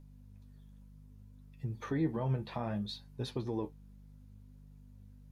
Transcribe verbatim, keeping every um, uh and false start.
In pre-Roman times, this was the location